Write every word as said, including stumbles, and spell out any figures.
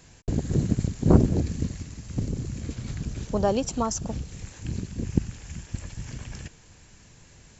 удалить маску